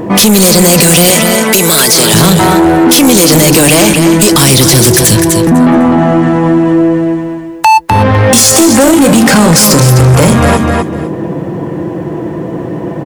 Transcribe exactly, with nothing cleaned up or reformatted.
Kimilerine göre bir macera, kimilerine göre bir ayrıcalıktı. İşte böyle bir kaos döneminde